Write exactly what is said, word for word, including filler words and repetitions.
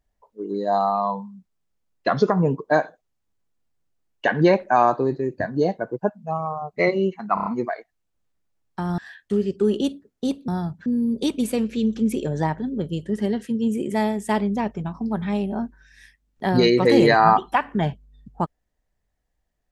Thì uh, cảm xúc cá nhân, uh, cảm giác uh, tôi, tôi cảm giác là tôi thích nó cái hành động như vậy. À, tôi thì tôi ít ít ờ, ít đi xem phim kinh dị ở rạp lắm, bởi vì tôi thấy là phim kinh dị ra ra đến rạp thì nó không còn hay nữa. Ờ, Vậy có thì thể là nó bị uh, cắt này, hoặc